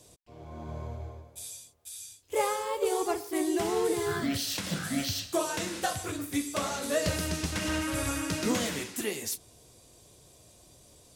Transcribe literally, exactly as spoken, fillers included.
Radio Barcelona. cuarenta principales. nueve tres.